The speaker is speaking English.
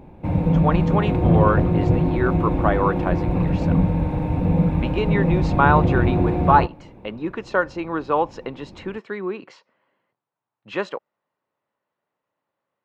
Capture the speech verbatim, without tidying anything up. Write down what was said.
twenty twenty-four is the year for prioritizing yourself. Begin your new smile journey with Byte, and you could start seeing results in just two to three weeks. Just